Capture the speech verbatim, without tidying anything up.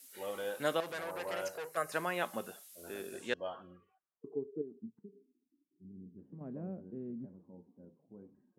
Nadal ben orada tenis kortta antrenman yapmadı. Ee, ya... Kortta yapmıştı. Hala e,